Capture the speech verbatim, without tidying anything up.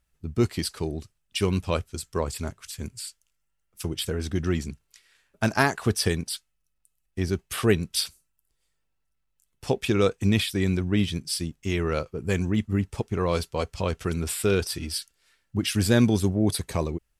The book is called John Piper's Brighton Aquatints, for which there is a good reason. An aquatint is a print popular initially in the Regency era, but then re- repopularised by Piper in the thirties, which resembles a watercolour.